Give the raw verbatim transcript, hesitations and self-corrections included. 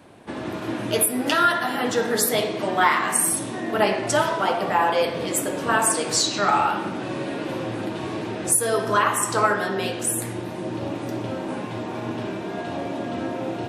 It's not one hundred percent glass. What I don't like about it is the plastic straw. So Glass Dharma makes